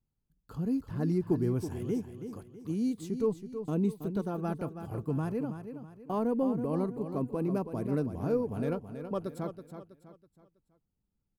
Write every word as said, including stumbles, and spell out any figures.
खरै थालिएको व्यवसायले कति छिटो अनिश्चितताबाट फड्को मारेर अरबौं डलरको कम्पनीमा परिणत भयो भनेर म त छक